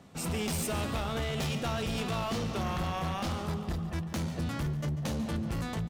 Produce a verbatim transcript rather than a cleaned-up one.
Stissa kameli taivalta.